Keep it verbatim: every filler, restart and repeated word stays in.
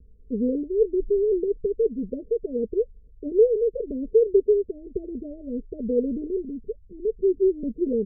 Railway বুকিংয়ের লোকটাকে জিজ্ঞাসা করাতে উনি আমাকে বাসের বুকিং কাউন্টারে যাওয়ার রাস্তা বলে দিলেন দেখে আমি খুশি হয়েছিলাম।